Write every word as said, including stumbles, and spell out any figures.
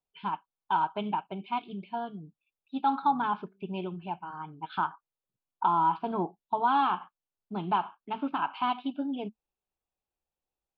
หัดเอ่อเป็นแบบเป็นแพทย์อินเทิร์นที่ต้องเข้ามาฝึกจริงในโรงพยาบาลนะคะเอ่อสนุกเพราะว่าเหมือนแบบนักศึกษาแพทย์ที่เพิ่งเรียน